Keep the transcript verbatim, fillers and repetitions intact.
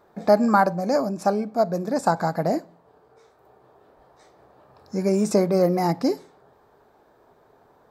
Turn ಮಾಡಿದ್ಮೇಲೆ ಒಂದು ಸ್ವಲ್ಪ ಬೆಂದರೆ ಸಾಕು ಆ ಕಡೆ. ಈಗ ಈ ಸೈಡು ಎಣ್ಣೆ ಹಾಕಿ